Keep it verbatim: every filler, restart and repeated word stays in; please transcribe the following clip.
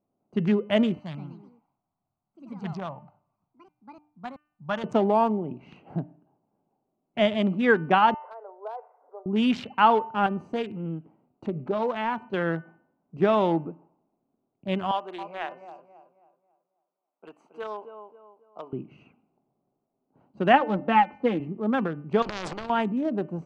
to do anything to Job. But it's a long leash. And here God kind of lets the leash out on Satan to go after Job and all that he has. But it's still a leash. So that was backstage. Remember, Job has no idea that this